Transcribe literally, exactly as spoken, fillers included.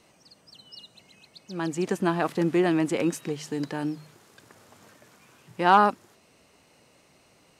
Man sieht es nachher auf den Bildern, wenn sie ängstlich sind dann. Ja,